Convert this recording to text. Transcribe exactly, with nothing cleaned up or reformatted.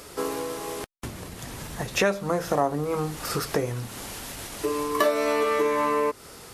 А сейчас мы сравним сустейн.